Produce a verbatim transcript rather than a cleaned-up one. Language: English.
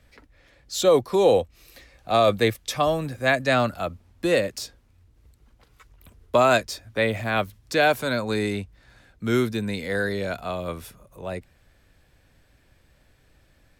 So cool. Uh, they've toned that down a bit, but they have definitely moved in the area of like